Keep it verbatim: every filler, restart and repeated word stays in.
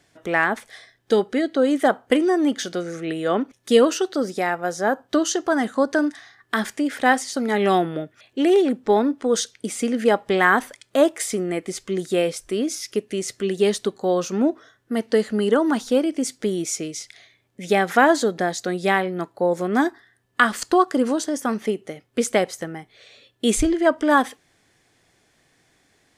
Πλάθ, το οποίο το είδα πριν ανοίξω το βιβλίο και όσο το διάβαζα τόσο επανερχόταν αυτή η φράση στο μυαλό μου. Λέει λοιπόν πως η Σίλβια Πλάθ έξυνε τις πληγές της και τις πληγές του κόσμου με το αιχμηρό μαχαίρι της ποίησης. Διαβάζοντας τον γυάλινο κόδωνα, αυτό ακριβώς θα αισθανθείτε, πιστέψτε με. Η Σίλβια Πλάθ